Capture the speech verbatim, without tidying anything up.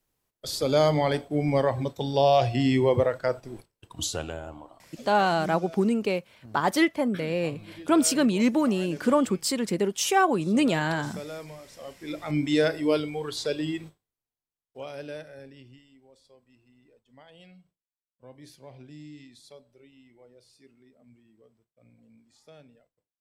Assalamualaikum warahmatullahi wabarakatuh. 라고 보는 게 맞을 텐데 그럼 지금 일본이 그런 조치를 제대로 취하고 있느냐?